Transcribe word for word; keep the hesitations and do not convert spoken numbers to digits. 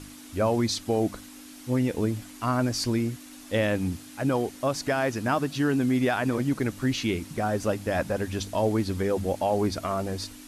You always spoke poignantly, honestly, and I know us guys, and now that you're in the media, I know you can appreciate guys like that, that are just always available, always honest,